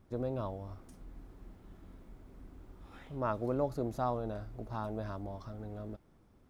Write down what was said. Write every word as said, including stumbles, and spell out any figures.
จะไม่เหงาอ่ะหมากูเป็นโรคซึมเศร้าเลยนะกูพาไปหาหมอครั้งหนึ่งแล้ว